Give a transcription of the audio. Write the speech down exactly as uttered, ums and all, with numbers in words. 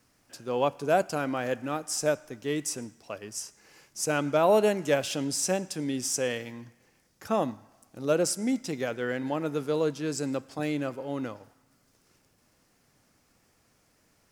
Though up to that time I had not set the gates in place, Sanballat and Geshem sent to me, saying, Come, and let us meet together in one of the villages in the plain of Ono.